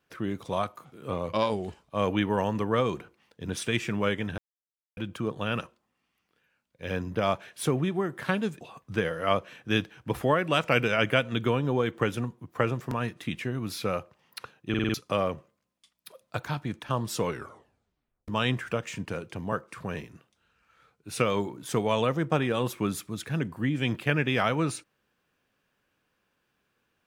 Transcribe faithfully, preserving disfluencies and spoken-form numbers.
three o'clock, uh, oh, uh, we were on the road in a station wagon headed to Atlanta. And uh, so we were kind of there. Uh, that before I left, I'd, I got in a going away present present for my teacher. It was uh, it was uh, a copy of Tom Sawyer, my introduction to, to Mark Twain. So so while everybody else was was kind of grieving Kennedy, I was